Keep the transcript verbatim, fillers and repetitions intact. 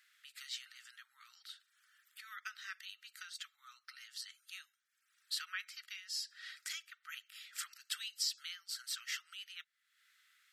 because you live in the world. You're unhappy because the world lives in you. So my tip is, take a break from the tweets, mails and social media.